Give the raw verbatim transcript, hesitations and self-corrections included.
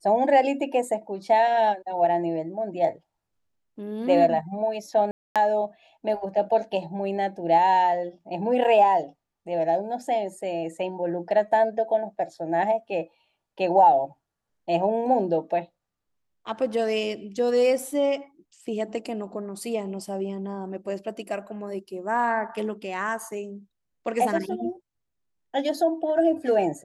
Son un reality que se escucha ahora a nivel mundial. De verdad, Mm, es muy sonado. Me gusta porque es muy natural, es muy real. De verdad, uno se, se, se involucra tanto con los personajes que, que wow, es un mundo, pues. Ah, pues yo de, yo de ese, fíjate que no conocía, no sabía nada. ¿Me puedes platicar como de qué va, qué es lo que hacen? Porque están Esos ahí. son, ellos son puros influencers.